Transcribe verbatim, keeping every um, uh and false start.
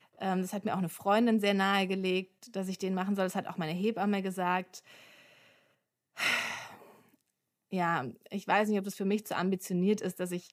Ähm, das hat mir auch eine Freundin sehr nahegelegt, dass ich den machen soll. Das hat auch meine Hebamme gesagt. Ja, ich weiß nicht, ob das für mich zu ambitioniert ist, dass ich